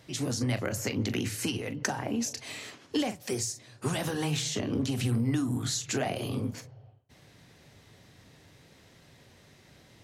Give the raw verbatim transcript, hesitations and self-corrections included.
It was never a thing to be feared, Geist. Let this revelation give you new strength.